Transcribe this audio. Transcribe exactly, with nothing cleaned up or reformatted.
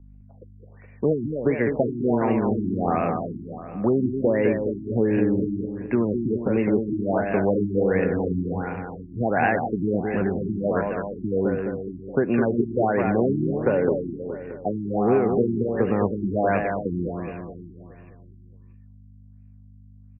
Speaking of on Wednesday, who's doing social media like or whatever, and how to actually get rid of the water. Couldn't make it Friday morning, so I'm going to go to the